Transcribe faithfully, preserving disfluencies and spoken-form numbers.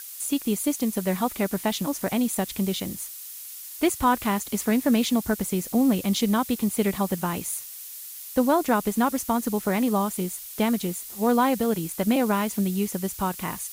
seek the assistance of their healthcare professionals for any such conditions. This podcast is for informational purposes only and should not be considered health advice. The Well Drop is not responsible for any losses, damages, or liabilities that may arise from the use of this podcast.